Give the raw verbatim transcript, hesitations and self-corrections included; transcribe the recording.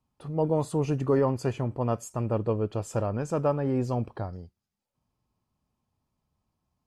mogą służyć gojące się ponad standardowy czas rany zadane jej ząbkami.